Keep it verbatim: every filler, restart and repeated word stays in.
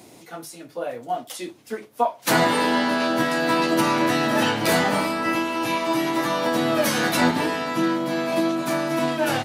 You come see him play. One, two, three, four.